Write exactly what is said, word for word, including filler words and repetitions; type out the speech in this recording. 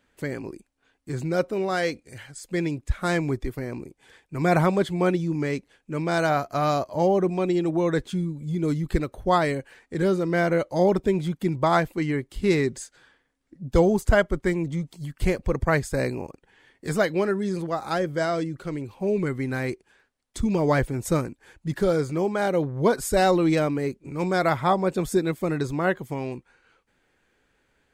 family. It's nothing like spending time with your family. No matter how much money you make, no matter uh, all the money in the world that you, you know, you can acquire, it doesn't matter all the things you can buy for your kids. Those type of things you, you can't put a price tag on. It's like one of the reasons why I value coming home every night to my wife and son, because no matter what salary I make, no matter how much I'm sitting in front of this microphone,